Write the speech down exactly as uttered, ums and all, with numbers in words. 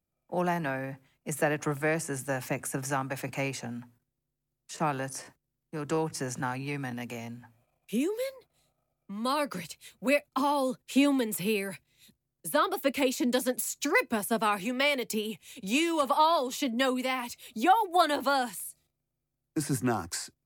All I know is that it reverses the effects of zombification. Charlotte, your daughter's now human again. Human? Margaret, we're all humans here. Zombification doesn't strip us of our humanity. You of all should know that. You're one of us. Missus Knox,